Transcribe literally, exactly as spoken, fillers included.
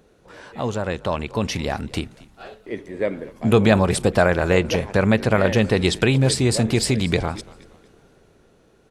a usare toni concilianti. Dobbiamo rispettare la legge, permettere alla gente di esprimersi e sentirsi libera.